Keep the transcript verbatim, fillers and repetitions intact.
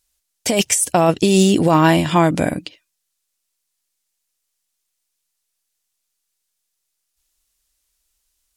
Text av E Y Harburg.